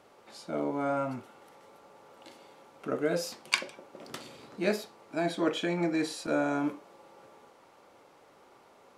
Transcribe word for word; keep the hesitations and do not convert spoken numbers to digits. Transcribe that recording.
So um, progress. Yes, thanks for watching this um,